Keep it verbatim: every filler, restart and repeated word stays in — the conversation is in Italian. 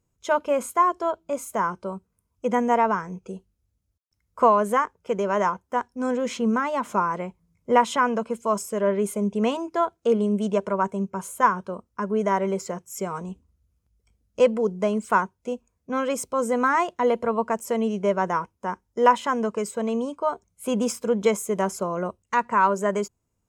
ciò che è stato è stato, ed andare avanti. Cosa che Devadatta non riuscì mai a fare, lasciando che fossero il risentimento e l'invidia provata in passato a guidare le sue azioni. E Buddha, infatti, non rispose mai alle provocazioni di Devadatta, lasciando che il suo nemico si distruggesse da solo a causa dei